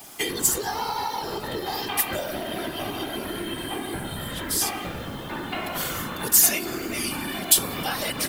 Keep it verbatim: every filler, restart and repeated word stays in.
It's love electric. Would sing me to my dreams.